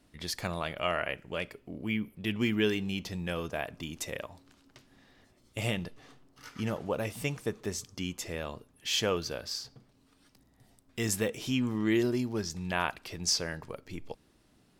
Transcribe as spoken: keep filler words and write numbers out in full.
you're just kind of like, all right, like we did we really need to know that detail? And you know what I think that this detail shows us is that he really was not concerned what people.